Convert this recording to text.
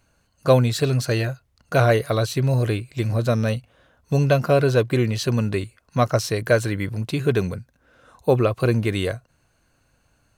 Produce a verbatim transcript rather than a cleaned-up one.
गावनि सोलोंसाया गाहाय आलासि महरै लिंहरजानाय मुंदांखा रोजाबगिरिनि सोमोन्दै माखासे गाज्रि बिबुंथि होदोंमोन, अब्ला फोरोंगिरिआ